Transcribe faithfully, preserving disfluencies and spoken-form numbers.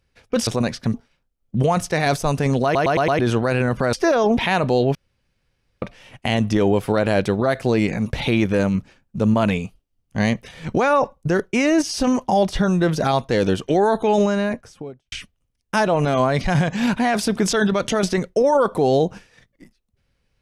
but Linux com wants to have something like, like, like is a Red Hat Enterprise still compatible with and deal with Red Hat directly and pay them the money, right? Well, there is some alternatives out there. There's Oracle Linux, which I don't know. I, I have some concerns about trusting Oracle